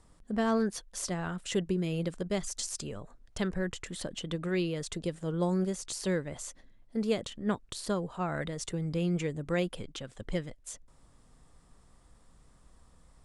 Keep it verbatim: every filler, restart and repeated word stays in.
The balance staff should be made of the best steel, tempered to such a degree as to give the longest service, and yet not so hard as to endanger the breakage of the pivots.